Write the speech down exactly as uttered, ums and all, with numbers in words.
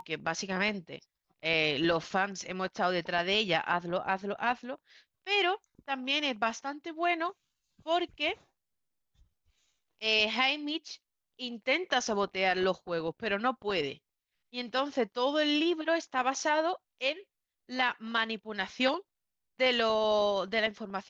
que básicamente eh, los fans hemos estado detrás de ella, hazlo, hazlo, hazlo, pero también es bastante bueno porque eh, Haymitch intenta sabotear los juegos, pero no puede. Y entonces todo el libro está basado en la manipulación de, lo, de la información